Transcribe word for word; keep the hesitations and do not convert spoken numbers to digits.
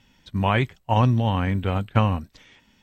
Mike Online dot com.